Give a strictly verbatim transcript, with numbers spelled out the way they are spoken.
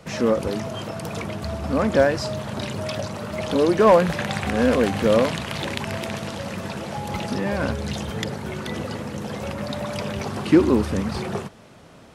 shortly. Come on, guys. Where are we going? There we go. Yeah. Cute little things.